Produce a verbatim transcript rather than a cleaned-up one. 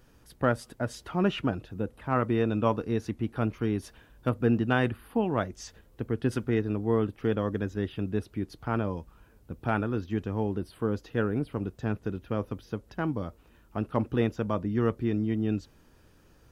expressed astonishment that Caribbean and other A C P countries have been denied full rights to participate in the World Trade Organization Disputes Panel. The panel is due to hold its first hearings from the tenth to the twelfth of September on complaints about the European Union's